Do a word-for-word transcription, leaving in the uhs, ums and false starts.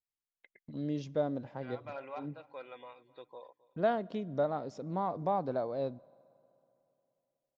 مش باعمل حاجة تلعبها لوحدك والّا مع أصدقائك؟ لأ أكيد بالع س مع بعض الأوقات.